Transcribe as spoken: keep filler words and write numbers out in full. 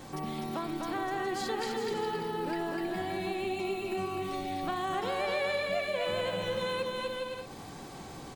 Van thuis een gelukkig leven waarin